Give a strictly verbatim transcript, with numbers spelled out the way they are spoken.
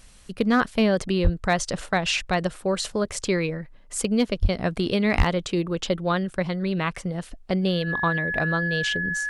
He could not fail to be impressed afresh by the forceful exterior, significant of the inner attitude which had won for Henry Maxineff a name honored among nations.